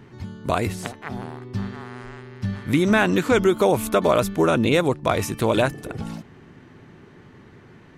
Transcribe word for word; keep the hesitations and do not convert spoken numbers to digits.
Bajs. Vi människor brukar ofta bara spola ner vårt bajs i toaletten.